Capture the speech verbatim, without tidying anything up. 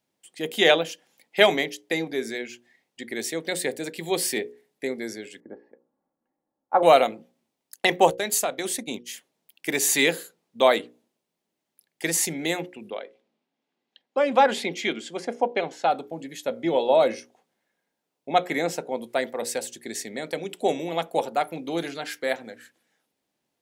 que, que elas realmente têm o desejo de crescer. Eu tenho certeza que você tem o desejo de crescer. Agora, é importante saber o seguinte, crescer dói. Crescimento dói. Dói em vários sentidos. Se você for pensar do ponto de vista biológico, uma criança, quando está em processo de crescimento, é muito comum ela acordar com dores nas pernas.